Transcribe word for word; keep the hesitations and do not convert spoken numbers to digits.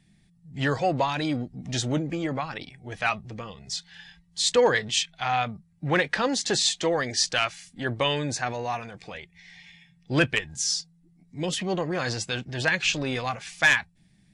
your whole body just wouldn't be your body without the bones. Storage. Uh, when it comes to storing stuff, your bones have a lot on their plate. Lipids. Most people don't realize this. There's actually a lot of fat